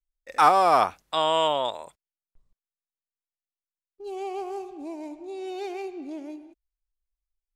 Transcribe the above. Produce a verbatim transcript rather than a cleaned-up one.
Ah. Oh.